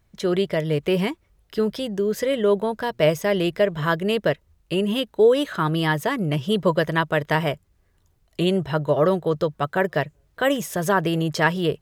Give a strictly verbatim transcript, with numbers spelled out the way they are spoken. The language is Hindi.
चोरी कर लेते हैं क्योंकि दूसरे लोगों का पैसा लेकर भागने पर इन्हें कोई खामियाजा नहीं भुगतना पड़ता है। इन भगौड़ों को तो पकड़कर कड़ी सज़ा देनी चाहिए।